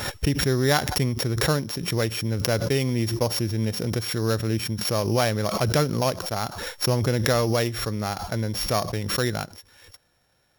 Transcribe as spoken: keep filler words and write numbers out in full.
people are reacting to the current situation of there being these bosses in this industrial revolution style way and be like, I don't like that, so I'm going to go away from that and then start being freelance.